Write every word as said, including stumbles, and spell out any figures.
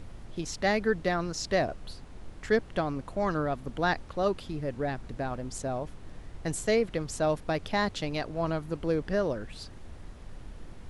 He staggered down the steps, tripped on the corner of the black cloak he had wrapped about himself, and saved himself by catching at one of the blue pillars.